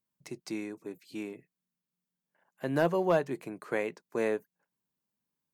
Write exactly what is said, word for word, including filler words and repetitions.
to do with you. Another word we can create with